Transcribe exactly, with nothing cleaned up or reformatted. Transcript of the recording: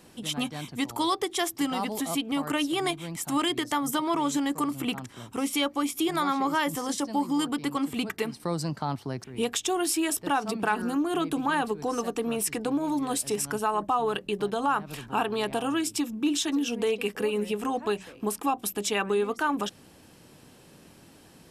Відколоти частину від сусідньої країни, створити там заморожений конфлікт. Росія постійно намагається лише поглибити конфлікти. Якщо Росія справді прагне миру, то має виконувати мінські домовленості, сказала Пауер і додала, армія терористів більша, ніж у деяких країн Європи. Москва постачає бойовикам важкі